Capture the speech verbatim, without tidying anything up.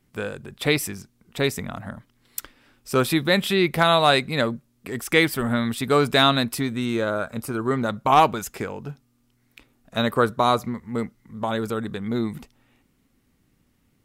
the, the chases, chasing on her. So she eventually kind of like, you know, escapes from him. She goes down into the uh, into the room that Bob was killed. And of course, Bob's m body was already been moved.